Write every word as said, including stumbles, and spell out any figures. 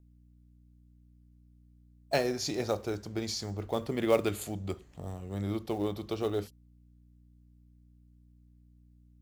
Eh sì, esatto, hai detto benissimo per quanto mi riguarda il food. Ah, quindi tutto, tutto ciò che